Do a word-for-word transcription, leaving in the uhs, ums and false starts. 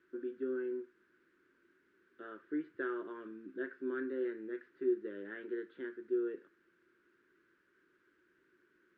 We'll be doing uh, freestyle on next Monday and next Tuesday. I didn't get a chance to do it